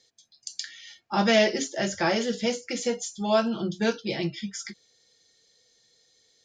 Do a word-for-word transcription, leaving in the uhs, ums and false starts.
Aber er ist als Geisel festgesetzt worden und wird wie ein Kriegsgefährder